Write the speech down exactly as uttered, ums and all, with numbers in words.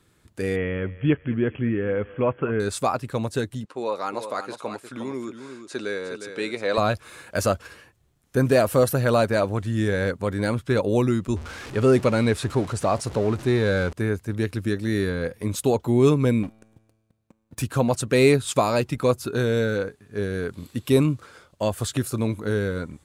Det er virkelig, virkelig uh, flot uh, svar, de kommer til at give på, at Randers faktisk kommer flyvende ud til, uh, til begge halvleje. Altså, den der første halvleg der, hvor de, uh, hvor de nærmest bliver overløbet. Jeg ved ikke, hvordan F C K kan starte så dårligt. Det, uh, det, det er virkelig, virkelig uh, en stor gåde, men de kommer tilbage, svarer rigtig godt uh, uh, igen, og får skiftet nogle, øh,